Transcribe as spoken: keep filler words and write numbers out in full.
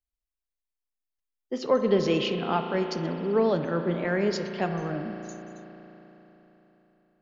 This organization operates in the rural and urban areas of Cameroon.